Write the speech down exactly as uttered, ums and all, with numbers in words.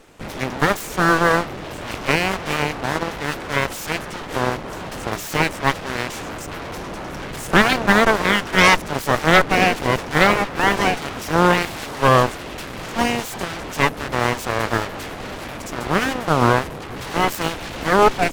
You must follow the A M A Model Aircraft Safety Code for safe operations. Flying model aircraft with a airbag that now really enjoy and love, please don't jeopardize our health. To learn more, visit